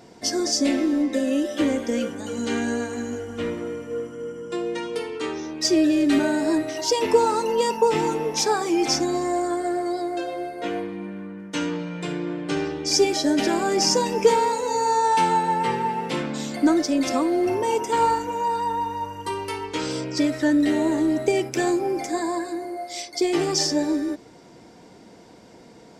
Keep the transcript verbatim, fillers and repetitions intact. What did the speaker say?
初心的那對嗎？幾萬星光一般璀璨，時常在身間，濃情從未淡，這份愛的感嘆，這一生。